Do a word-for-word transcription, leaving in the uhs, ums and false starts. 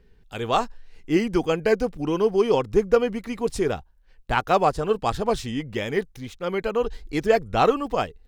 আরে বাহ্! এই দোকানটায় তো পুরনো বই অর্ধেক দামে বিক্রি করছে এরা। টাকা বাঁচানোর পাশাপাশি জ্ঞানের তৃষ্ণা মেটানোর এ তো এক দারুণ উপায়।